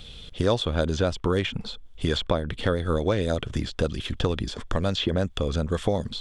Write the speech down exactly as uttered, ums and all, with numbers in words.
He also had his aspirations. He aspired to carry her away out of these deadly futilities of pronunciamientos and reforms.